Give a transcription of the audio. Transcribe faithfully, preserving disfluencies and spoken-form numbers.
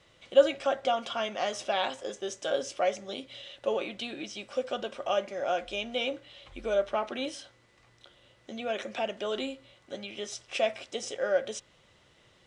It doesn't cut down time as fast as this does, surprisingly, but what you do is you click on, the, on your uh, game name, you go to Properties, then you go to Compatibility, and then you just check this, or dis